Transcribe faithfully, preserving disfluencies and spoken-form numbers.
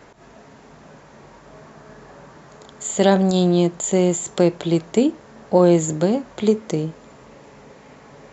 сравнение цсп плиты осб плиты